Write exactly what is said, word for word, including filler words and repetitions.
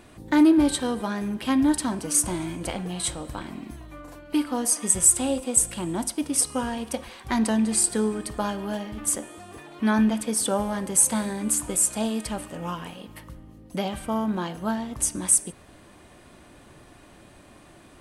An immature one cannot understand a mature one, because his status cannot be described and understood by words. None that is raw understands the state of the ripe. Therefore, my words must be